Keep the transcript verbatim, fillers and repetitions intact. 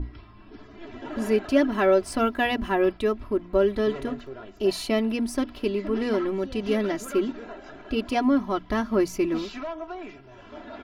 যেতিয়া ভাৰত চৰকাৰে ভাৰতীয় ফুটবল দলটোক এছিয়ান গেমছত খেলিবলৈ অনুমতি দিয়া নাছিল তেতিয়া মই হতাশ হৈছিলোঁ।